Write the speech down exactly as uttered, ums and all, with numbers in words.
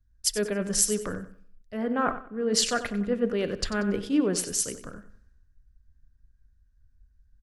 spoken of the sleeper. It had not really struck him vividly at the time that he was the sleeper.